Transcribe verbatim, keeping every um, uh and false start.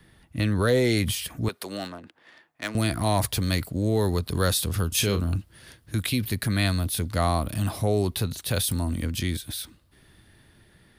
enraged with the woman, and went off to make war with the rest of her children, who keep the commandments of God and hold to the testimony of Jesus.